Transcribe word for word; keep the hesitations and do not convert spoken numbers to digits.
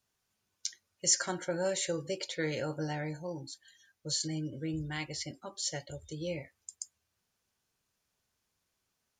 His controversial victory over Larry Holmes was named Ring Magazine Upset of the Year.